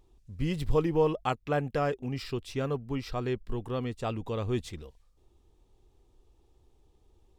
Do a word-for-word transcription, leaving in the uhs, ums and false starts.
Beach volleyball আটলান্টায় উনিশশো ছিয়ানব্বই সালে প্রোগ্রামে চালু করা হয়েছিল।